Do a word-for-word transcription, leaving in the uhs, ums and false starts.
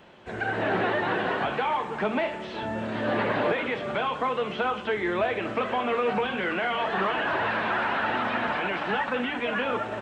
A dog commits. They just Velcro themselves to your leg and flip on their little blender, and they're off and running. And there's nothing you can do.